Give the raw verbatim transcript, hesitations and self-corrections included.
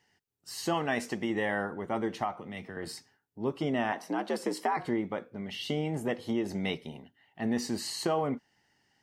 so nice to be there with other chocolate makers, looking at not just his factory, but the machines that he is making. And this is so important.